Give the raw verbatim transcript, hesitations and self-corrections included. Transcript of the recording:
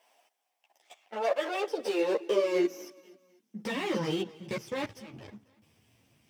And what we're going to do is dilate this rectangle.